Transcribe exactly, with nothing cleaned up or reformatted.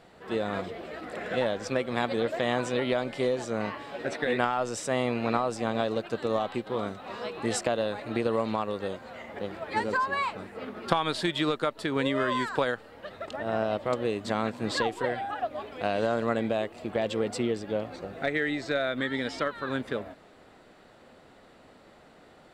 Yeah, yeah, just make them happy. They're fans, they're young kids. And, That's great. You know, I was the same when I was young. I looked up to a lot of people, and you just got to be the role model to, to look up to. Thomas, who'd you look up to when you were a youth player? Uh, probably Jonathan Schaefer, uh, the other running back who graduated two years ago. So. I hear he's uh, maybe going to start for Linfield.